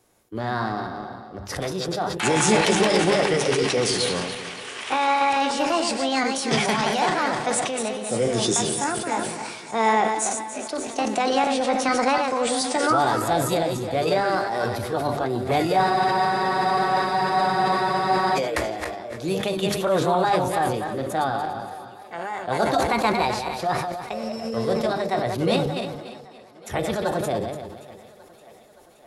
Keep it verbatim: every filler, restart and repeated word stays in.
ما ما تخلعليش انت. زين كيفاش كيفاش كيفاش شويه. Euh, j'irais jouer un petit moment ailleurs parce que la vie c'est pas simple. Euh, c'est plutôt peut-être Dahlia que je retiendrai pour justement. Voilà, ça c'est la vie Dahlia, euh, tu feras en famille Dahlia. اللي كان كيتفرجوا لايف صافي انت غدو وقت تنتبهش غدو وقت تنتبهش مي تخيلتي كنت قلت هذا